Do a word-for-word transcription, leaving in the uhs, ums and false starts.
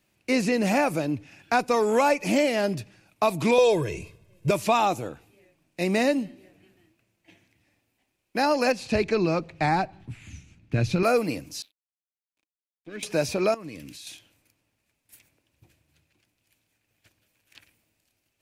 is in heaven at the right hand of glory, the Father. Amen? Now let's take a look at Thessalonians. First Thessalonians.